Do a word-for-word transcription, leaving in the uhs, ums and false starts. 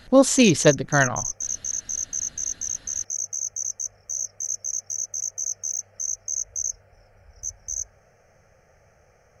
We'll see, said the colonel.